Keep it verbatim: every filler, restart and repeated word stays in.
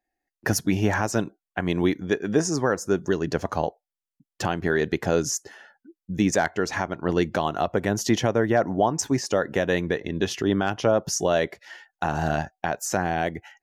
because we he hasn't. I mean, we th- this is where it's the really difficult time period because these actors haven't really gone up against each other yet. Once we start getting the industry matchups, like uh, at SAG